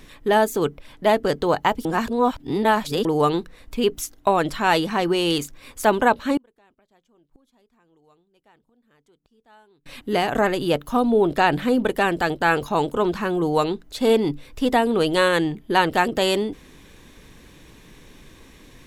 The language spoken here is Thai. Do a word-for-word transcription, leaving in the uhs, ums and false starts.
ล่าสุดได้เปิดตัวแอปพลิเคชันนาหลวง Tips on Thai Highways สำหรับให้บริการประชาชนผู้ใช้ทางหลวงในการค้นหาจุดที่ตั้งและรายละเอียดข้อมูลการให้บริการต่างๆของกรมทางหลวงเช่นที่ตั้งหน่วยงานลานกางเต็นท์